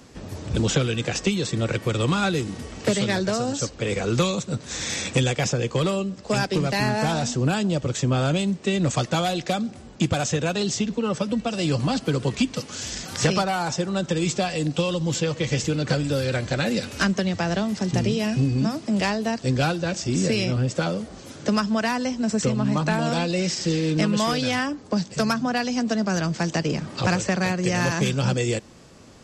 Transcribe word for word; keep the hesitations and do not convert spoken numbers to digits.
el Museo León y Castillo, si no recuerdo mal, en Pérez Galdós, Pérez Galdós, en la Casa de Colón, Cueva Pintada. Pintada hace un año aproximadamente, nos faltaba el Camp, y para cerrar el círculo nos falta un par de ellos más, pero poquito, ya sí. para hacer una entrevista en todos los museos que gestiona el Cabildo de Gran Canaria. Antonio Padrón faltaría, mm-hmm. ¿no? En Galdar. En Galdar, sí, sí. ahí hemos estado. Tomás Morales, no sé si Tomás hemos estado. Morales, eh, no en Moya, suena. Pues Tomás Morales y Antonio Padrón faltaría, ah, para pues, cerrar ya. Que irnos a mediar.